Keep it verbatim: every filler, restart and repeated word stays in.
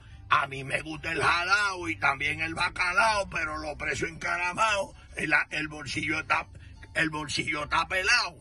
A mí me gusta el jalao y también el bacalao, pero lo preso encaramado, el, el bolsillo está, el bolsillo está pelado.